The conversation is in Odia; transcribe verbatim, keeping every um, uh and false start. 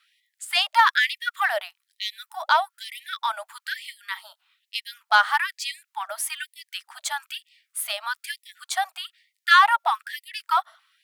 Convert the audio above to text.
ସେଇଟା ଆଣିବା ଫଳରେ ଆମକୁ ଆଉ ଗରମ ଅନୁଭୂତ ହେଉନାହିଁ ଏବଂ ବାହାର ଯେଉଁ ପଡ଼ୋଶୀ ଲୋକ ଦେଖୁଛନ୍ତି ସେ ମଧ୍ୟ କହୁଛନ୍ତି ତାର ପଙ୍ଖାଗୁଡ଼ିକ